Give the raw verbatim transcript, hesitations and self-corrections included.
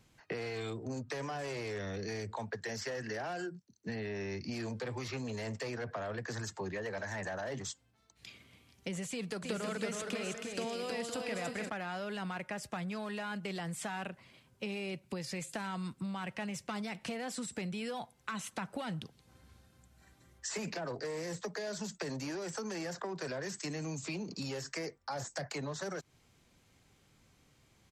Eh, un tema de eh, competencia desleal eh, y de un perjuicio inminente e irreparable que se les podría llegar a generar a ellos. Es decir, doctor Orbes, que, que todo esto que había preparado la marca española de lanzar eh, pues esta marca en España queda suspendido ¿hasta cuándo? Sí, claro, eh, esto queda suspendido. Estas medidas cautelares tienen un fin y es que hasta que no se